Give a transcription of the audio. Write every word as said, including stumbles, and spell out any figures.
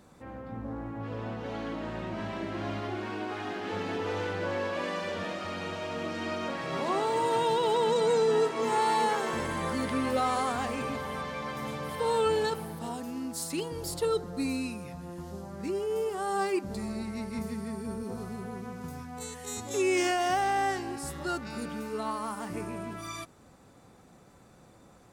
Seems to be the ideal. Yes, the good life